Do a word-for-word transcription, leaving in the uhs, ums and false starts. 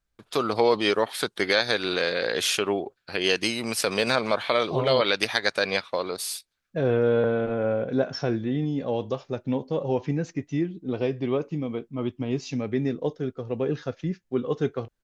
اللي هو بيروح في اتجاه ال- الشروق، هي دي مسمينها المرحلة الأولى اه. ولا دي حاجة تانية خالص؟ آه لا، خليني اوضح لك نقطة. هو في ناس كتير لغاية دلوقتي ما, ب... ما بتميزش ما بين القطر الكهربائي الخفيف والقطر الكهربائي